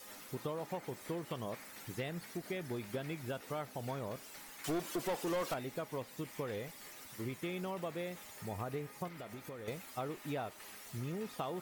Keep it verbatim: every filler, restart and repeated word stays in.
সোতৰশ সত্তৰ চনত জেমছ কুকে বৈজ্ঞানিক যাত্ৰাৰ সময়ত পূব উপকূলৰ তালিকা প্ৰস্তুত কৰে, ব্ৰিটেইনৰ বাবে মহাদেশখন দাবী কৰে আৰু ইয়াক নিউ চাউথ